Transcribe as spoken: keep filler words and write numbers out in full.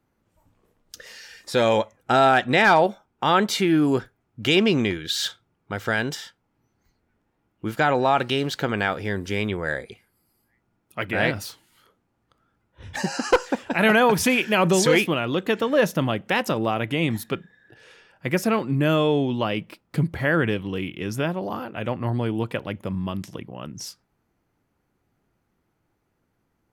So uh, now on to gaming news, my friend. We've got a lot of games coming out here in January. I guess. Right? I don't know. See, now the Sweet. list, when I look at the list, I'm like, that's a lot of games. But I guess I don't know, like, comparatively, is that a lot? I don't normally look at, like, the monthly ones.